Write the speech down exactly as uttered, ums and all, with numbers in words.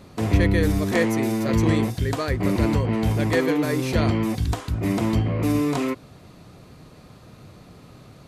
שקל וחצי, צעצועים, כלי בית, מתנות, לגבר, לאישה.